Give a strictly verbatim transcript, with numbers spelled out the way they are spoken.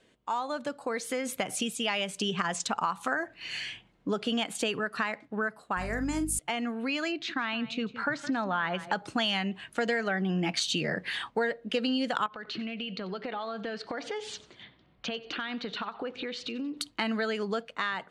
All of the courses that C C I S D has to offer, looking at state requir- requirements and really trying to personalize a plan for their learning next year. We're giving you the opportunity to look at all of those courses, take time to talk with your student, and really look at